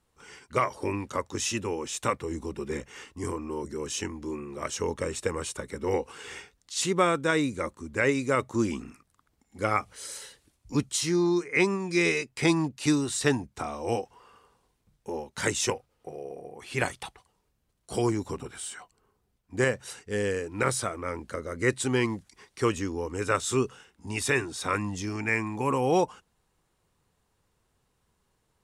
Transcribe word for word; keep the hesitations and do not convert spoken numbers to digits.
が本格始動したということで日本農業新聞が紹介してましたけど、千葉大学大学院が宇宙園芸研究センターを開所開いたと、こういうことですよ。で、えー、ナサ なんかが月面居住を目指すにせんさんじゅうねん頃を